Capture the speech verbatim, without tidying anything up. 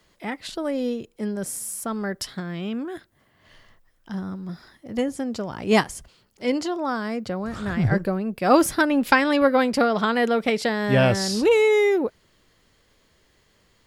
actually in the summertime. Um, it is in July. Yes. In July, Joanne and I are going ghost hunting. Finally, we're going to a haunted location. Yes. Woo!